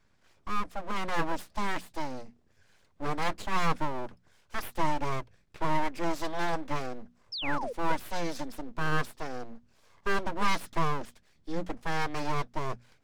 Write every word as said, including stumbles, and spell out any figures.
It's when I was thirsty. When I traveled, I stayed at Claridge's in London, or the Four Seasons in Boston. On the West Coast, you could find me at the